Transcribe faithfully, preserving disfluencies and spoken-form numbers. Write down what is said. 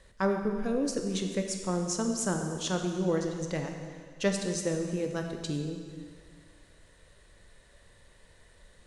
I would propose that we should fix upon some sum that shall be yours at his death, just as though he had left it to you.